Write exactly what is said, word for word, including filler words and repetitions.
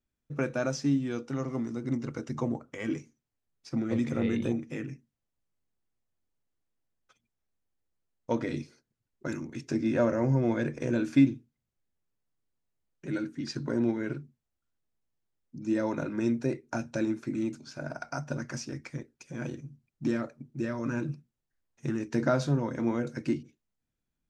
interpretar así, yo te lo recomiendo que lo interprete como L. Se mueve Ok, literalmente en L. Ok, bueno, viste aquí, ahora vamos a mover el alfil. El alfil se puede mover diagonalmente hasta el infinito, o sea, hasta las casillas que, que hay. Dia- diagonal. En este caso lo voy a mover aquí.